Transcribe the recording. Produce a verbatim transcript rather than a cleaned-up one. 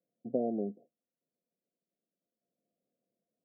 Acompanha muito.